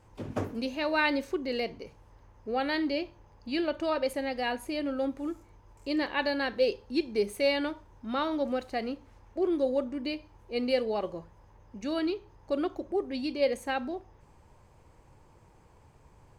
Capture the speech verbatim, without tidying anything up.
ndi hewani fudde ledde wonande yillotoɓe Sénégal seeno lompul ina adana ɓe yidde seeno mawgo Mauritanie ɓurgo woddude e nder worgo joni ko nokku ɓurɗo yiɗede sabbo